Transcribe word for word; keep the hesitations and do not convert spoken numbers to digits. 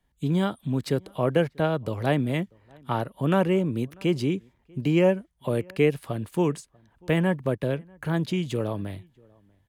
ᱤᱧᱟᱹᱜ ᱢᱩᱪᱟᱹᱫ ᱚᱨᱰᱟᱨᱴᱟᱜ ᱫᱚᱲᱦᱟᱭ ᱢᱮ ᱟᱨ ᱚᱱᱟᱨᱮ ᱢᱤᱛ ᱠᱮᱡᱤ ᱰᱤᱟᱨᱹ ᱳᱭᱮᱴᱠᱮᱨ ᱯᱷᱟᱱᱯᱷᱩᱰᱚᱥ ᱚᱤᱱᱟᱴ ᱵᱟᱨᱟᱴ ᱠᱨᱟᱧᱡᱤ ᱡᱚᱲᱟᱣ ᱢᱮ ᱾